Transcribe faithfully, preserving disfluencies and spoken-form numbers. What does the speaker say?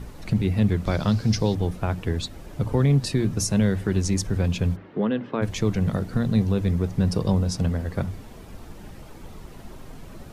can be hindered by uncontrollable factors. According to the Center for Disease Prevention, one in five children are currently living with mental illness in America.